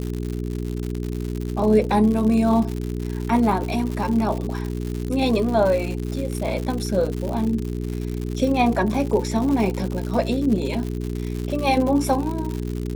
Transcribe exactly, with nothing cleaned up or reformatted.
Ôi anh Romeo, anh làm em cảm động quá. Nghe những lời chia sẻ tâm sự của anh khiến em cảm thấy cuộc sống này thật là có ý nghĩa, khiến em muốn sống